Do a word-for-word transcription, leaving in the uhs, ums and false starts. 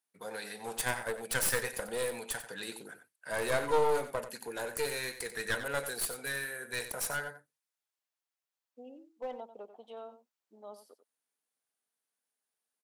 Bueno, y hay muchas, hay muchas series también, muchas películas. ¿Hay algo en particular que, que te llame la atención de, de esta saga? Sí, bueno, creo que yo no,